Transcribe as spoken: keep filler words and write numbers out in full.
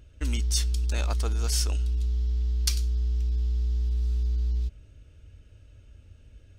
permite, né, a atualização.